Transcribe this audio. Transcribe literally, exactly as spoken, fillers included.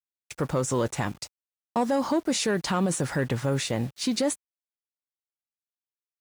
proposal attempt. Although Hope assured Thomas of her devotion, she just